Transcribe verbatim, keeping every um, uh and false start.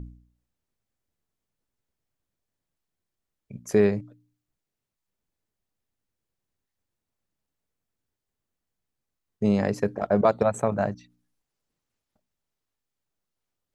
Sí, sim, aí você tá, aí bateu a saudade.